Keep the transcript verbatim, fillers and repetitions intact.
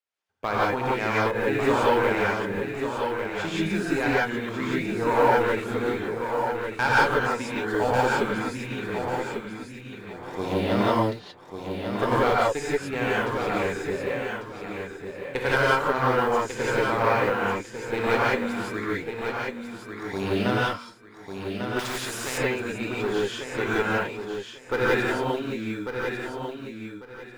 by pointing out that it is already afternoon. She uses the afternoon greeting you're already familiar with. African speakers also use the evening. From about six p m to nine p m If an African runner wants to say goodbye at night, they might use the greeting, which is the same as the English good night, but it is only you, but it is only you.